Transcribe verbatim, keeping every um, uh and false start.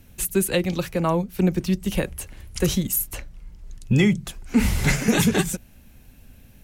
Was das eigentlich genau für eine Bedeutung hat, der heisst? Nichts.